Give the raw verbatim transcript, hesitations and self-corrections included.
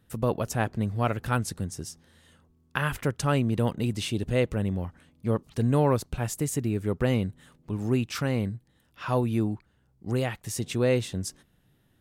about what's happening, what are the consequences. After time, you don't need the sheet of paper anymore. Your the neuroplasticity of your brain will retrain how you react to situations.